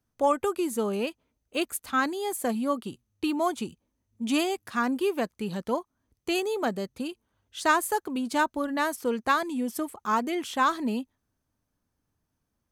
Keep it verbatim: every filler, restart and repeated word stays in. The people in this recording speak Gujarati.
પોર્ટુગીઝોએ એક સ્થાનીય સહયોગી, ટીમોજી, જે એક ખાનગી વ્યક્તિ હતો, તેની મદદથી શાસક બીજાપુરના સુલતાન યુસુફ આદિલ શાહને